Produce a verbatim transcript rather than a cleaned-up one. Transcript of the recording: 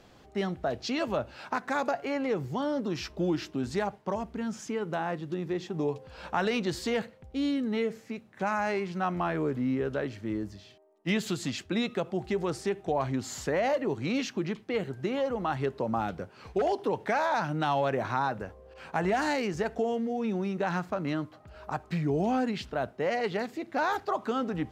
tentativa acaba elevando os custos e a própria ansiedade do investidor, além de ser ineficaz na maioria das vezes. Isso se explica porque você corre o sério risco de perder uma retomada ou trocar na hora errada. Aliás, é como em um engarrafamento. A pior estratégia é ficar trocando de